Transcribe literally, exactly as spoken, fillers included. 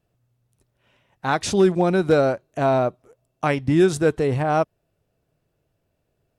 Actually, one of the uh, ideas that they have